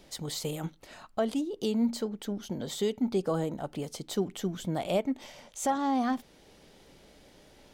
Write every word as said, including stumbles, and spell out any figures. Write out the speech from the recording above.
Museum. Og lige inden to tusind og sytten, det går ind og bliver til to tusind og atten, så har jeg